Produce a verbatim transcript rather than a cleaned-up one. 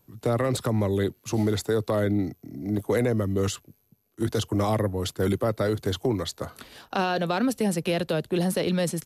tämä Ranskan malli sun mielestä jotain niin kuin enemmän myös yhteiskunnan arvoista ja ylipäätään yhteiskunnasta? Ää, no varmastihan se kertoo, että kyllähän se ilmeisesti